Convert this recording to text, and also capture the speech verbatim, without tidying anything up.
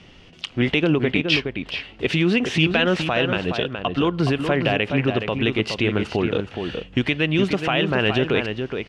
We'll take a look, we'll at, take each. a look at each. If you're using cPanel's file manager, manager, upload the zip upload file directly to the public H T M L folder. folder. You can then use you the file manager, the file to, manager to